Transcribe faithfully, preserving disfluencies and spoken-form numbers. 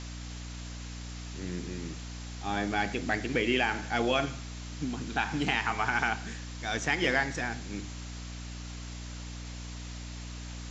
ừ, ừ. Rồi mà bạn chuẩn bị đi làm, à quên mình làm nhà mà. Rồi sáng giờ ăn sao? Ừ.